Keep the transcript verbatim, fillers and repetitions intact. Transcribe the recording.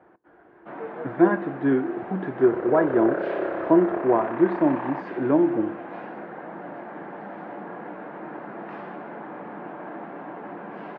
vingt-deux route de Royan, trente-trois, deux cent dix Langon.